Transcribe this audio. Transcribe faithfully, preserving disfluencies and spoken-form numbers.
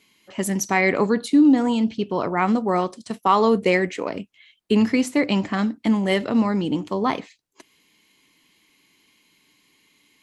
has inspired over two million people around the world to follow their joy, increase their income, and live a more meaningful life.